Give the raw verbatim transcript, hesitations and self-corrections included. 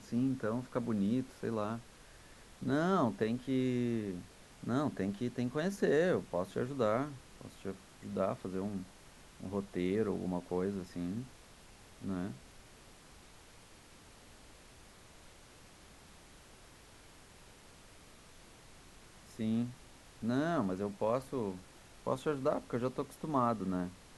Sim, então fica bonito, sei lá. Não, tem que. Não, tem que, tem que conhecer. Eu posso te ajudar. Posso te ajudar a fazer um, um roteiro, alguma coisa assim, né? Sim. Não, mas eu posso, posso te ajudar porque eu já tô acostumado, né?